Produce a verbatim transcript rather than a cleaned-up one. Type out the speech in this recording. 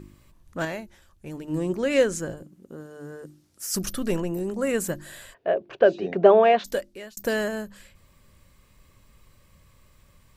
não é? Em língua inglesa, uh, sobretudo em língua inglesa. Uh, portanto, Sim. e que dão esta... esta